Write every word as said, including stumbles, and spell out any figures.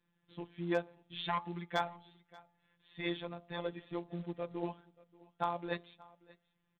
Sofia já publicados, seja na tela de seu computador, tablet,